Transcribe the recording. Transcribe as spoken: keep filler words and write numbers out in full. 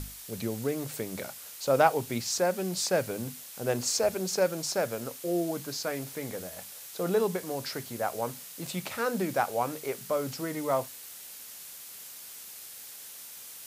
with your ring finger. So that would be seven, seven, and then seven, seven, seven, all with the same finger there. So a little bit more tricky, that one. If you can do that one, it bodes really well.